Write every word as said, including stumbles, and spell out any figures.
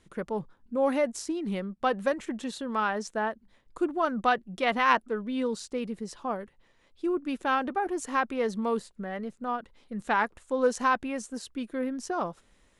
cripple, nor had seen him, but ventured to surmise that, could one but get at the real state of his heart, he would be found about as happy as most men, if not, in fact, full as happy as the speaker himself.